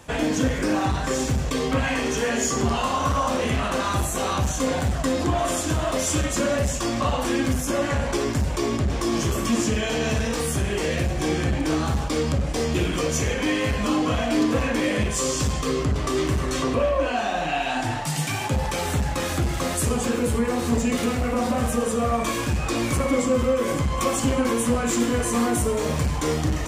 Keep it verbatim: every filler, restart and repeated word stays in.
Będzie grać, będziesz moja na zawsze. Głośno krzyczeć o tym chcę. Dziewczynicy jedyna, tylko ciebie jedną będę mieć. Słuchajcie, wyzwująco dziękujemy wam bardzo za, za to, że wy właśnie wysłaliście mi es em esy.